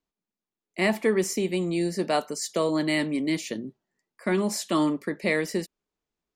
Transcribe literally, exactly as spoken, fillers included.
After receiving news about the stolen ammunition, Colonel Stone prepares his